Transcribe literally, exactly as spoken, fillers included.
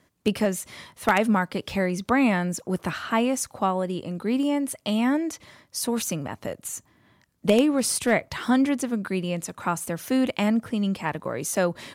because Thrive Market carries brands with the highest quality ingredients and sourcing methods. They restrict hundreds of ingredients across their food and cleaning categories. So